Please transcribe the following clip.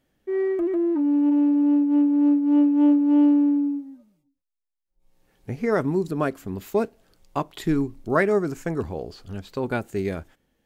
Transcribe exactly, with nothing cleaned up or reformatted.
Now here I've moved the mic from the foot up to right over the finger holes, and I've still got the uh,